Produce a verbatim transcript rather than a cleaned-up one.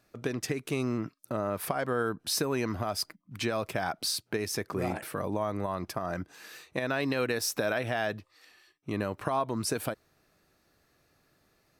I've been taking uh, fiber psyllium husk gel caps basically right. for a long, long time. And I noticed that I had, you know, problems if I